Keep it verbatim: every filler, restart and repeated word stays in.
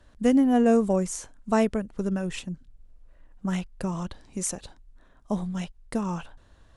Then in a low voice, vibrant with emotion, "My God," he said. "Oh, my God!"